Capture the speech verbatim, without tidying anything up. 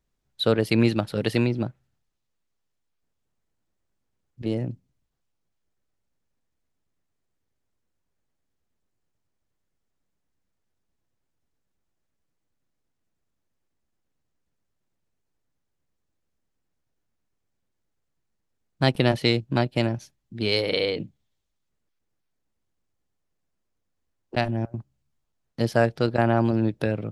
Sobre sí misma, sobre sí misma. Bien. Máquinas, sí, máquinas. Bien. Ganamos. Exacto, ganamos, mi perro.